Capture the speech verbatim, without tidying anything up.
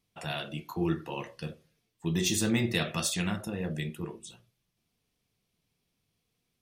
di Cole Porter fu decisamente appassionata e avventurosa.